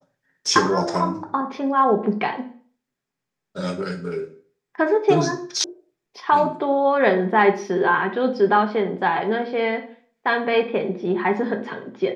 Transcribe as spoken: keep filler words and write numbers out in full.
青蛙汤。哦，青蛙我不敢。啊，对对。可是青蛙超多人在吃啊，嗯、就直到现在那些三杯田鸡还是很常见。